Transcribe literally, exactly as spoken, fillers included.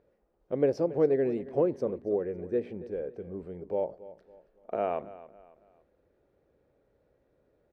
I mean, at some point they're going to need points on the board in addition to, to moving the ball. Um,